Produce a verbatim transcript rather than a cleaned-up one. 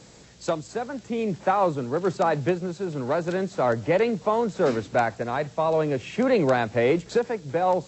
Some seventeen thousand Riverside businesses and residents are getting phone service back tonight following a shooting rampage. Pacific Bell